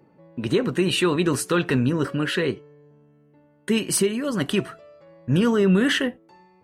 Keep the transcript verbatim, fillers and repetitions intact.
Где бы ты еще увидел столько милых мышей? Ты серьезно, Кип? Милые мыши?